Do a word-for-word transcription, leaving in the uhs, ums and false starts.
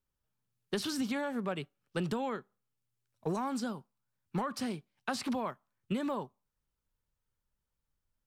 This was the year, everybody. Lindor, Alonso, Marte, Escobar, Nimmo.